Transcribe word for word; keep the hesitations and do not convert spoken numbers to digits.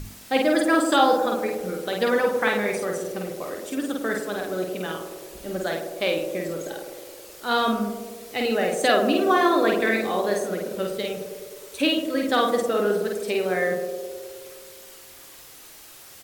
Like, there was no solid concrete proof. Like, there were no primary sources coming forward. She was the first one that really came out and was like, hey, here's what's up. Um, anyway, so meanwhile, like, during all this and, like, the posting, Tate deletes all of his photos with Taylor.